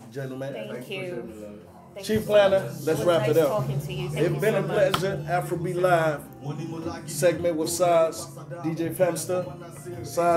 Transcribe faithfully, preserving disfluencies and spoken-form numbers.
Gentlemen, thank you. Thank Chief Planner, let's wrap nice it up. It's been so a pleasure. Afrobeat Live segment with Saz, D J Femster. Saz